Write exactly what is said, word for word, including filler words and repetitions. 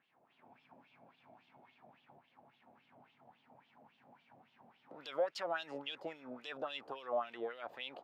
The veteran Newton lived on the total around here, I think.